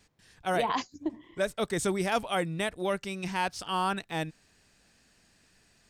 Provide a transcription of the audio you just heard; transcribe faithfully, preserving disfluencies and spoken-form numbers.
All right. Yeah. Let's, okay, so we have our networking hats on, and